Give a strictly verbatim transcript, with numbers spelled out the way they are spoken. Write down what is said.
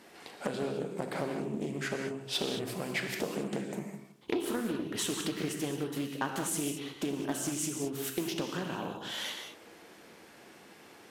Also man kann eben schon so eine Freundschaft auch entdecken. Im Frühling besuchte Christian Ludwig Attersee den Assisi-Hof in Stockerau.